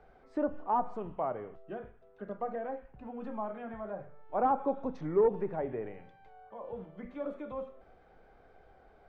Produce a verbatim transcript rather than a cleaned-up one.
सिर्फ आप सुन पा रहे हो। यार कटप्पा कह रहा है कि वो मुझे मारने आने वाला है और आपको कुछ लोग दिखाई दे रहे हैं, विक्की और उसके दोस्त।